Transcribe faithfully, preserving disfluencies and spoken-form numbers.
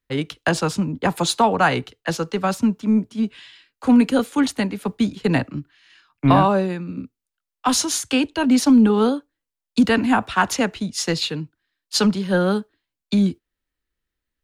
ikke. Altså sådan, jeg forstår dig ikke. Altså det var sådan, de, de kommunikerede fuldstændig forbi hinanden. Ja. Og, øhm, og så skete der ligesom noget i den her parterapi-session, som de havde i